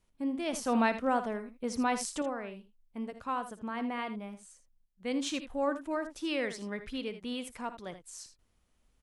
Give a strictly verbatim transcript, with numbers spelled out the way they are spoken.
And this, O my brother, is my story, and the cause of my madness." Then she poured forth tears and repeated these couplets.